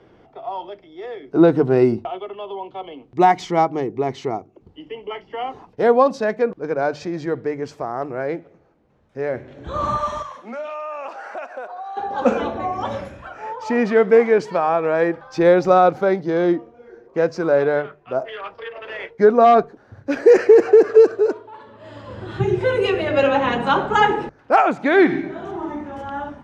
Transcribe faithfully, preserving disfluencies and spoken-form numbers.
Oh, look at you. Look at me. I got another one coming. Blackstrap, mate. Blackstrap. You think Blackstrap? Here, one second. Look at that. She's your biggest fan, right? Here. No! She's your biggest fan, right? Cheers, lad. Thank you. Catch you later. I'll see you, I'll see you another day. Good luck. You could have given me a bit of a heads up, like. That was good.